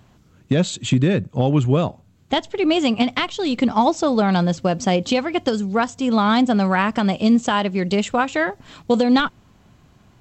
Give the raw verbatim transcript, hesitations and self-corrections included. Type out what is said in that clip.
Yes, she did. All was well. That's pretty amazing. And actually, you can also learn on this website, do you ever get those rusty lines on the rack on the inside of your dishwasher? Well, they're not